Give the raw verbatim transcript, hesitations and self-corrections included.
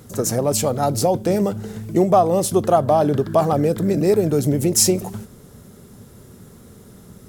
relacionados ao tema e um balanço do trabalho do Parlamento Mineiro em dois mil e vinte e cinco.